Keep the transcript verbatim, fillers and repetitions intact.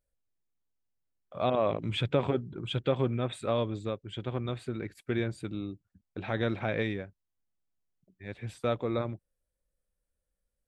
اه مش هتاخد مش هتاخد نفس اه بالظبط، مش هتاخد نفس الاكسبيرينس، الحاجة الحقيقية. هي تحسها كلها م...